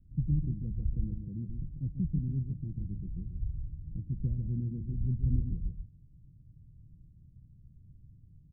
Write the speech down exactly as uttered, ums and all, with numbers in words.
Tout ça, c'est dû apporter à notre livre, à tous ces nouveaux pour cinquante photos. En tout cas, venez voter dès le premier tour.